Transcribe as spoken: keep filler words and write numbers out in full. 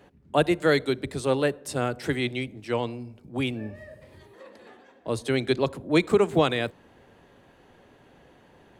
I did very good because I let uh, Trivia Newton-John win. I was doing good. Look, we could have won our